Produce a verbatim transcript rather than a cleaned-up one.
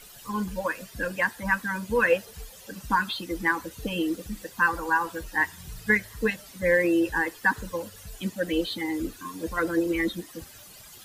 own voice. So yes, they have their own voice, but the song sheet is now the same because the cloud allows us that very quick, very uh, accessible information um, with our learning management system.